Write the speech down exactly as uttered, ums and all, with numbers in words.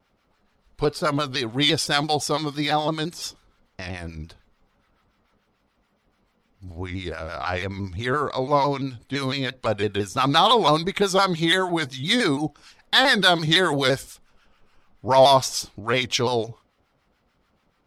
put some of the, reassemble some of the elements, and we, uh, I am here alone doing it, but it is, I'm not alone because I'm here with you, and I'm here with Ross, Rachel,